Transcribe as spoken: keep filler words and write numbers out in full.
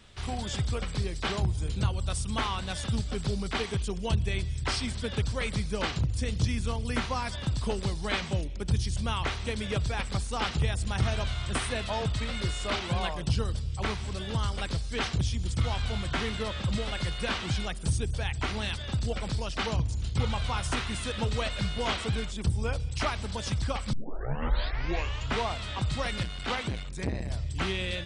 Cool, she couldn't be exposing. Now with a smile and that stupid booming figure till one day she spent the crazy dough. ten G's on Levi's, cool with Rambo. But then she smiled, gave me a back massage, gassed my head up and said, O B is so long. Like a jerk, I went for the line like a fish, but she was far from a dream girl and more like a devil. She likes to sit back, glamp, walk on plush rugs. With my five sixty, sit my wet and bug. So did you flip? Tried to, but she cut me. What? What? I'm pregnant, pregnant. Damn. Yeah,